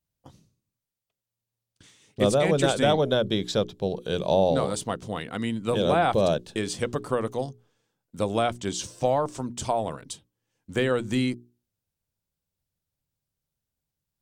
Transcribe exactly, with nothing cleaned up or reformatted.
Well, it's that would not that would not be acceptable at all. No, that's my point. I mean, the you left know, but... is hypocritical. The left is far from tolerant. They are the